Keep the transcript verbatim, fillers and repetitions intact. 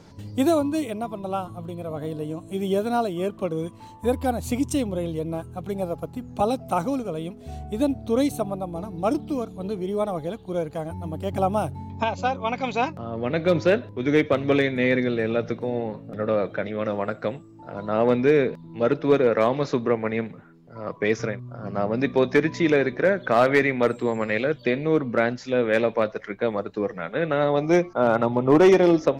இதை வந்து என்ன பண்ணலாம் அப்படிங்கிற வகையிலையும், இது எதனால் ஏற்படுது, இதற்கான சிகிச்சை முறைகள் என்ன அப்படிங்கிறத பற்றி பல தகவல்களையும் இதன் துறை சம்பந்தமான மருத்துவர் வந்து விரிவான வகையில் கூற இருக்காங்க. நம்ம கேட்கலாமா? சார் வணக்கம். சார் வணக்கம் சார். புதுகை பண்பலை நேயர்கள் எல்லாத்துக்கும் என்னோட கனிவான வணக்கம். நான் வந்து மருத்துவர் ராமசுப்ரமணியம் பேசுறேன். நான் வந்து இப்போ திருச்சியில இருக்கிற காவேரி மருத்துவமனையில தென்னூர் பிரான்ச்ல வேலை பார்த்துட்டு இருக்க மருத்துவர். நானு நான் வந்து நம்ம நுரையீரல் சம்பந்த